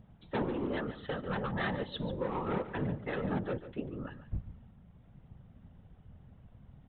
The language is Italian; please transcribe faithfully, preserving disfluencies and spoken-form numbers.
Stabilizza, ma non ha nessun ruolo all'interno del film.